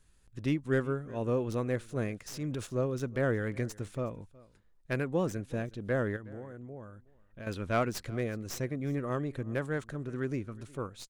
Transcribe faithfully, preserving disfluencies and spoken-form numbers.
The deep river, although it was on their flank, seemed to flow as a barrier against the foe. And it was, in fact, a barrier more and more, as without its command the Second Union Army could never have come to the relief of the First.